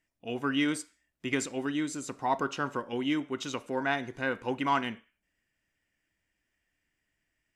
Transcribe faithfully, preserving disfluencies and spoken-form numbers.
Overuse, because overuse is the proper term for O U, which is a format in competitive Pokemon, and